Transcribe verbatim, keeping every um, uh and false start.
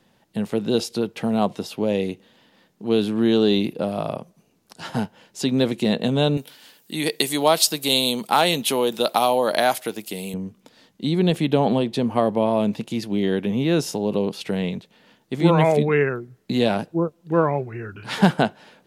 And for this to turn out this way was really uh, significant. And then you, if you watch the game, I enjoyed the hour after the game. Even if you don't like Jim Harbaugh and think he's weird, and he is a little strange. If you, we're if all you, weird. Yeah. We're, we're all weird.